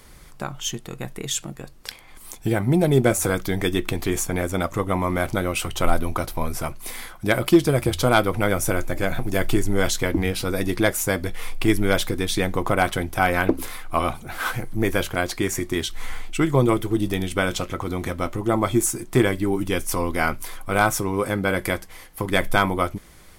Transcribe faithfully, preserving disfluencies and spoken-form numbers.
a sütögetés mögött. Igen, minden évben szeretünk egyébként részt venni ezen a programon, mert nagyon sok családunkat vonzza. Ugye a kisgyerekes családok nagyon szeretnek ugye kézműveskedni, és az egyik legszebb kézműveskedés ilyenkor karácsony táján a méteskalács készítés. És úgy gondoltuk, hogy idén is belecsatlakozunk ebbe a programba, hisz tényleg jó ügyet szolgál. A rászoruló embereket fogják támogatni.